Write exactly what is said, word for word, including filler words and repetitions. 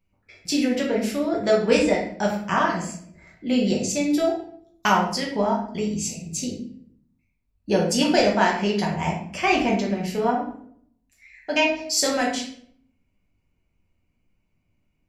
记住这本书《The Wizard of Oz》绿野仙踪奥之国历险记，有机会的话可以找来看一看这本书哦。Okay, so much